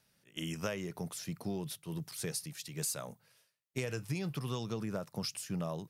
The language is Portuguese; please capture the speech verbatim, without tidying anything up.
a ideia com que se ficou de todo o processo de investigação era, dentro da legalidade constitucional,